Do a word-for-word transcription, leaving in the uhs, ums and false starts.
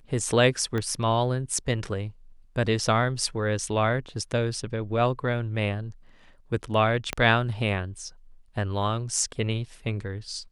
His legs were small and spindly, but his arms were as large as those of a well-grown man, with large brown hands and long skinny fingers.